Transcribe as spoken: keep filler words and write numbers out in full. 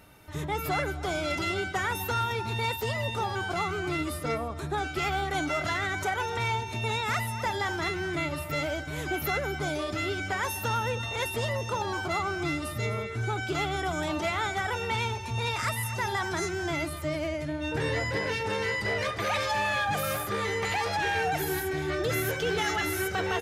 Solterita soy, sin compromiso, quiero emborracharme hasta el amanecer. Solterita soy, sin compromiso, quiero embriagarme hasta el amanecer.